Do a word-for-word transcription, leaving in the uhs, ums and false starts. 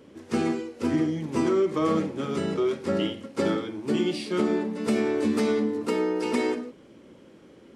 Une bonne petite niche